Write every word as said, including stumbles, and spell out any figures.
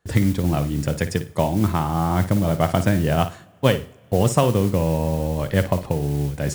聽眾留言就直接講下今個禮拜發生嘅嘢啦。喂，我收到個 AirPods Pro 第